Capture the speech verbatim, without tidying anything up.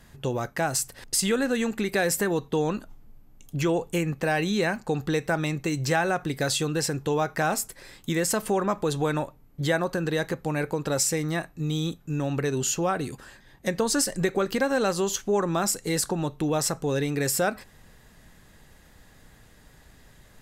Tovacast. Si yo le doy un clic a este botón, yo entraría completamente ya a la aplicación de Centovacast y de esa forma, pues bueno, ya no tendría que poner contraseña ni nombre de usuario. Entonces, de cualquiera de las dos formas es como tú vas a poder ingresar.